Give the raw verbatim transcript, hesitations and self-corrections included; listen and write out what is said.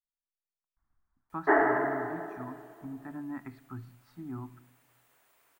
Post la dua edziĝo interne ekspozicio